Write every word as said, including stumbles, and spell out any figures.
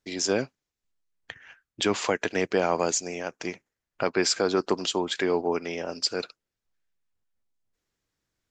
चीज है जो फटने पे आवाज नहीं आती। अब इसका जो तुम सोच रहे हो वो नहीं आंसर।